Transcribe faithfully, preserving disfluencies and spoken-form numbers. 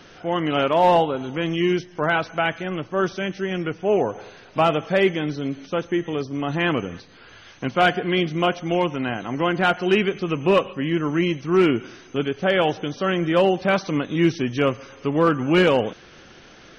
formula at all that has been used perhaps back in the first century and before by the pagans and such people as the Mohammedans. In fact, it means much more than that. I'm going to have to leave it to the book for you to read through the details concerning the Old Testament usage of the word will.